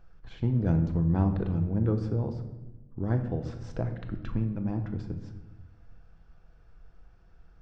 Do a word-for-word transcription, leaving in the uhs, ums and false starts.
Machine guns were mounted on windowsills, rifles stacked between the mattresses.